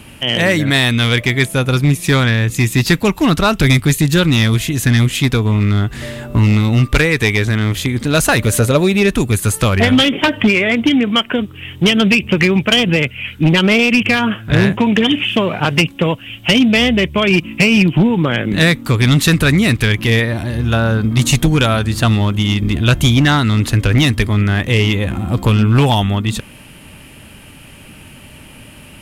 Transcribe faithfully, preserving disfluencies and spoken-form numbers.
Amen, perché questa trasmissione, sì sì, c'è qualcuno tra l'altro che in questi giorni è usci- se ne è uscito con un, un prete che se ne è uscito, la sai questa, la vuoi dire tu questa storia? Eh, ma infatti eh, dimmi, ma mi hanno detto che un prete in America eh? in un congresso ha detto hey man e poi hey woman. Ecco, che non c'entra niente, perché la dicitura diciamo di, di latina non c'entra niente con, hey, con l'uomo, diciamo.